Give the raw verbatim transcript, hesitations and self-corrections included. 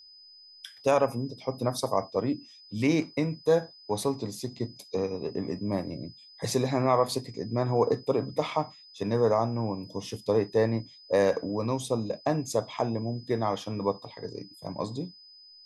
تعرف ان انت تحط نفسك على الطريق. ليه انت وصلت لسكه آه، الادمان يعني، بحيث ان احنا نعرف سكه الادمان هو ايه الطريق بتاعها عشان نبعد عنه ونخش في طريق تاني، آه، ونوصل لانسب حل ممكن علشان نبطل حاجه زي دي. فاهم قصدي؟